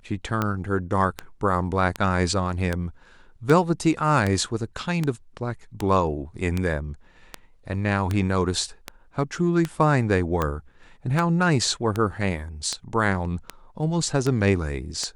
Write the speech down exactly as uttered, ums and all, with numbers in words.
She turned her dark brown-black eyes on him, velvety eyes with a kind of black glow in them, and now he noticed how truly fine they were, and how nice were her hands, brown, almost as a Malay's.